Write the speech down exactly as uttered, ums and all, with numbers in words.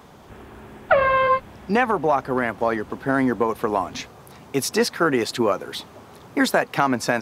Never block a ramp while you're preparing your boat for launch. It's discourteous to others. Here's that common sense